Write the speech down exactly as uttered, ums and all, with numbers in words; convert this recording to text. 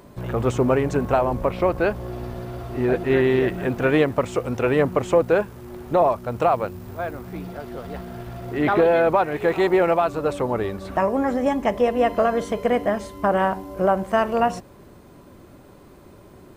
que els submarins entraven per sota i, i entrarien, per, entrarien per sota, no, que entraven. Bueno, sí, això ja. Y que, bueno, y que aquí había una base de submarins. Algunos decían que aquí había claves secretas para lanzarlas